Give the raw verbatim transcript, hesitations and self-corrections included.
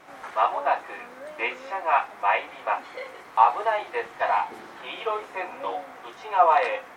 まもなく列車が参ります。危ないですから黄色い線の内側へ